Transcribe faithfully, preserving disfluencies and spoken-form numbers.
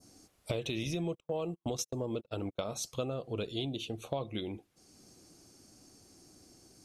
Alte Dieselmotoren musste man mit einem Gasbrenner oder Ähnlichem vorglühen.